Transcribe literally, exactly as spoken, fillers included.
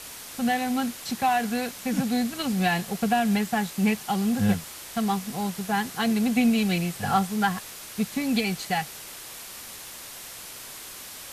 Pınar Hanım'ın çıkardığı sesi duydunuz mu yani? O kadar mesaj net alındı evet. ki tamam oldu, ben annemi dinleyeyim en iyisi. Evet. Aslında bütün gençler